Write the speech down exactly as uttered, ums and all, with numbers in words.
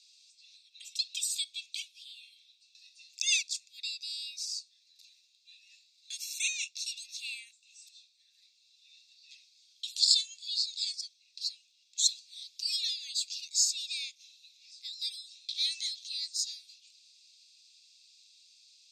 think there's something new here. That's what it is. A fat kitty cat. If for some reason it has a, some, some green eyes, you can't see that, that little meow meow cat, so...